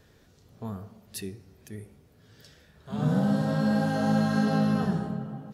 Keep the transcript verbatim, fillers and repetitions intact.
One, two, three. Ah.